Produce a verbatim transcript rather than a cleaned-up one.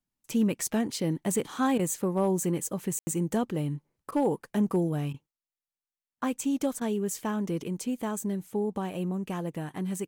team expansion as it hires for roles in its offices in Dublin, Cork and Galway. I T dot I E was founded in two thousand four by Eamon Gallagher and has